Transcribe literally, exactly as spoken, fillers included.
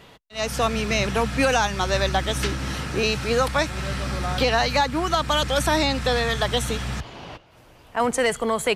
Eso a mí me rompió el alma, de verdad que sí. Y pido pues que haya ayuda para toda esa gente, de verdad que sí. Aún se desconoce